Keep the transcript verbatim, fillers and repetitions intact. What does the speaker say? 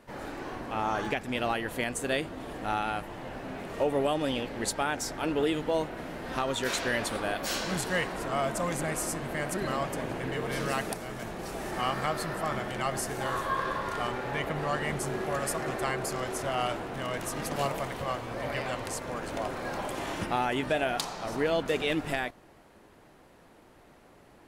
Uh, you got to meet a lot of your fans today. Uh, overwhelming response, unbelievable. How was your experience with that? It was great. Uh, it's always nice to see the fans come out and, and be able to interact with them and um, have some fun. I mean, obviously they're um, they come to our games and support us all the time, so it's uh, you know it's, it's a lot of fun to come out and, and give them the support as well. Uh, you've been a, a real big impact